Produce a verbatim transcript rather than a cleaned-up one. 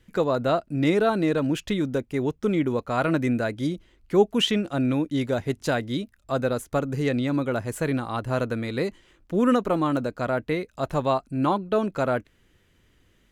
ವಾದ ನೇರಾ-ನೇರ ಮುಷ್ಠಿಯುದ್ಧಕ್ಕೆ ಒತ್ತು ನೀಡುವ ಕಾರಣದಿಂದಾಗಿ, ಕ್ಯೋಕುಶಿನ್ ಅನ್ನು ಈಗ ಹೆಚ್ಚಾಗಿ, ಅದರ ಸ್ಪರ್ಧೆಯ ನಿಯಮಗಳ ಹೆಸರಿನ ಆಧಾರದ ಮೇಲೆ, ಪೂರ್ಣ ಪ್ರಮಾಣದ ಕರಾಟೆ ಅಥವಾ ನಾಕ್ಡೌನ್ ಕರಾಟೆ